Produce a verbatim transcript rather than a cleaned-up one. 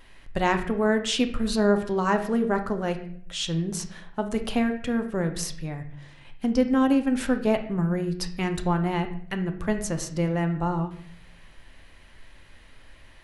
but afterwards she preserved lively recollections of the character of Robespierre, and did not even forget Marie Antoinette and the Princess de Lamballe.